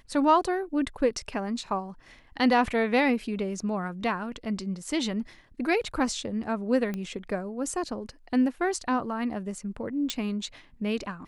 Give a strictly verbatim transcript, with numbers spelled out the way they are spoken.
Sir Walter would quit Kellynch Hall, and after a very few days more of doubt and indecision, the great question of whither he should go was settled, and the first outline of this important change made out.